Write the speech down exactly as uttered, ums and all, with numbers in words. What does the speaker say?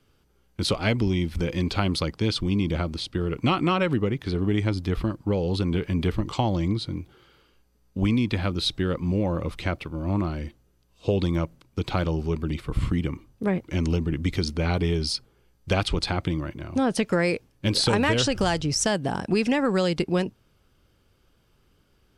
And so I believe that in times like this, we need to have the spirit of, not not everybody, because everybody has different roles and, and different callings, and we need to have the spirit more of Captain Moroni holding up the title of liberty for freedom, right? And liberty, because that is that's what's happening right now. No, it's a great. And so I'm actually glad you said that. We've never really did, went